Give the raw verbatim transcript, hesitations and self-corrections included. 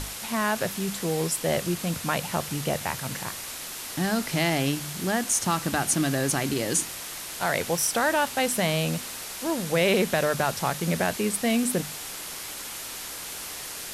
have a few tools that we think might help you get back on track. Okay, let's talk about some of those ideas. All right, we'll start off by saying we're way better about talking about these things than